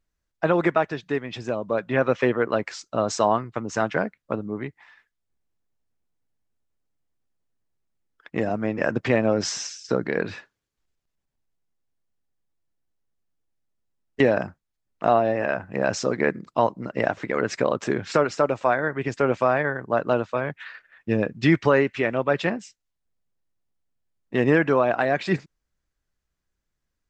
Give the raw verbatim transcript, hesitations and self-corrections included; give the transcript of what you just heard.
I know we'll get back to Damien Chazelle, but do you have a favorite like uh, song from the soundtrack or the movie? Yeah, I mean, yeah, the piano is so good. Yeah. Oh yeah, yeah, yeah, so good. I'll, yeah, I forget what it's called too. Start start a fire. We can start a fire, light light a fire. Yeah. Do you play piano by chance? Yeah, neither do I. I actually